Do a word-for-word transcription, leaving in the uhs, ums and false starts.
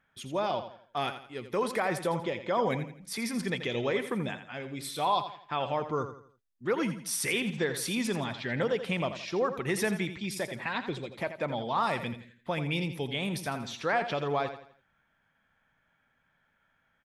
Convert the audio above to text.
as well. Uh, if those guys don't get going, season's going to get away from them. I mean, we saw how Harper really saved their season last year. I know they came up short, but his M V P second half is what kept them alive and playing meaningful games down the stretch. Otherwise,